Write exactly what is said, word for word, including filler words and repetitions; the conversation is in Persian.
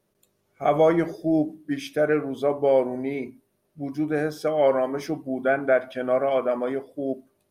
هوای خوب، بیشتر روزا بارونی، وجود حس آرامش و بودن در کنار آدمای خوب